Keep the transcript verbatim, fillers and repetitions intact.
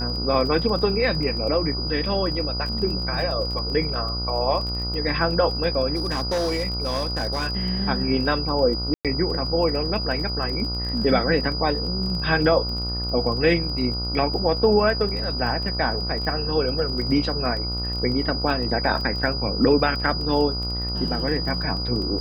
Rồi nói chung là tôi nghĩ là biển ở đâu thì cũng thế thôi, nhưng mà đặc trưng một cái ở Quảng Ninh là có những cái hang động ấy, có nhũ đá vôi ấy, nó trải qua hàng nghìn năm sau rồi những cái nhũ đá vôi nó lấp lánh lấp lánh thì bạn có thể tham quan những hang động ở Quảng Ninh. Thì nó cũng có tour ấy, tôi nghĩ là giá cho cả cũng phải chăng thôi, nếu mà mình đi trong ngày mình đi tham quan thì giá cả phải chăng khoảng đôi ba trăm thôi, thì bạn có thể tham khảo thử.